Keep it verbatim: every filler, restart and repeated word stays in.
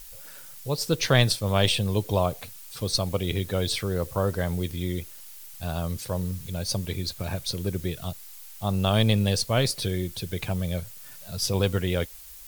What's the transformation look like for somebody who goes through a program with you, um, from, you know, somebody who's perhaps a little bit un- unknown in their space to, to becoming a, a celebrity?